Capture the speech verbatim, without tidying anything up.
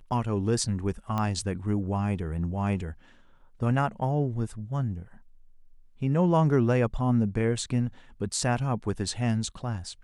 Otto listened with eyes that grew wider and wider, though not all with wonder. He no longer lay upon the bearskin, but sat up with his hands clasped.